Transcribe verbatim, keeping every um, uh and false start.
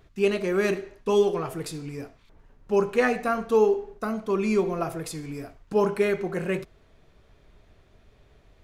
tiene que ver todo con la flexibilidad. ¿Por qué hay tanto, tanto lío con la flexibilidad? ¿Por qué? Porque requiere